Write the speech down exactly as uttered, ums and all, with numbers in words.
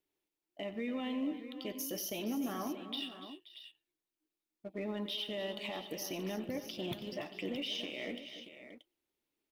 Everyone gets the same amount. Everyone should have the same number of candies after they're shared.